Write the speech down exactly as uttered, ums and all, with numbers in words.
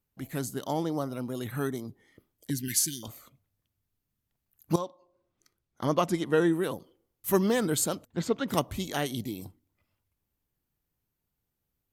because the only one that I'm really hurting is myself. Well, I'm about to get very real. For men, there's, some, there's something called P I E D.